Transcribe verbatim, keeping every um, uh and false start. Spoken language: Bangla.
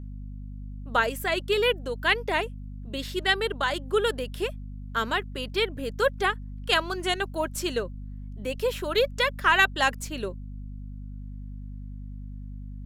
বাইসাইকেলের দোকানটায় বেশি দামের বাইকগুলো দেখে আমার পেটের ভেতরটা কেমন যেন করছিল। দেখে শরীরটা খারাপ লাগছিল।